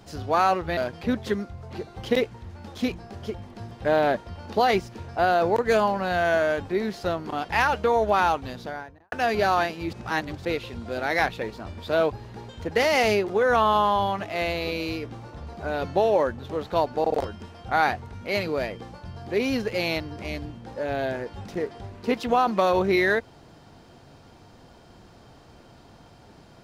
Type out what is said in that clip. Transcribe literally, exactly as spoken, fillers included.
This is Wild Adventure Coochie Ki Ki Ki uh place. Uh, we're gonna do some uh, outdoor wildness. All right, now I know y'all ain't used to finding fishing, but I gotta show you something. So today we're on a uh, board. This is what it's called, board. All right. Anyway, these and and uh, Titchwombo here.